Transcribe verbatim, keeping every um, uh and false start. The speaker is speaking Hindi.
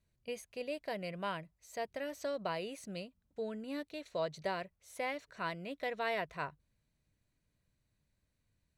इस किले का निर्माण सत्रह सौ बाईस में पूर्णिया के फौजदार सैफ खान ने करवाया था।